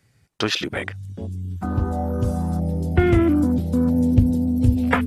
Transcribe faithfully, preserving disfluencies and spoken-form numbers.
durch Lübeck.